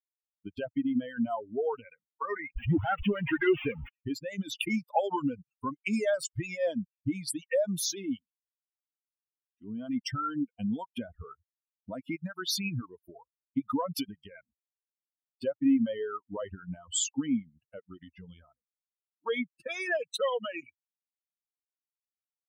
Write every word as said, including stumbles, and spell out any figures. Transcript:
The deputy mayor now roared at him. Brody, you have to introduce him. His name is Keith Olbermann from E S P N. He's the M C. Giuliani turned and looked at her like he'd never seen her before. He grunted again. Deputy Mayor Reiter now screamed at Rudy Giuliani. Repeat it to me!